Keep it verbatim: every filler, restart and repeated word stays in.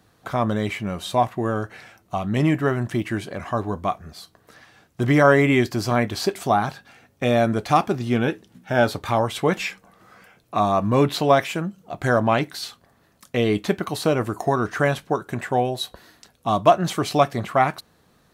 combination of software, uh, menu-driven features, and hardware buttons. The B R eighty is designed to sit flat, and the top of the unit has a power switch, uh, mode selection, a pair of mics, a typical set of recorder transport controls, uh, buttons for selecting tracks,